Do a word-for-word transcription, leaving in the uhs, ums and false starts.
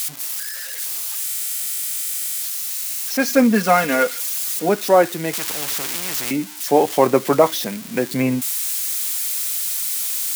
System designer would try to make it also easy for, for the production. That means